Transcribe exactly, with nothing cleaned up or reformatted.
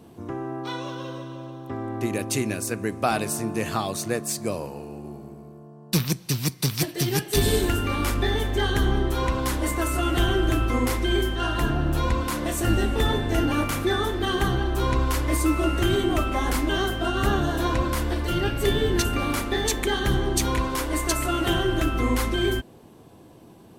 Tirachinas, everybody's in the house, let's go. Está sonando en tu vida, es el deporte nacional, es un continuo carnaval. El Tirachinas está sonando en tu vida.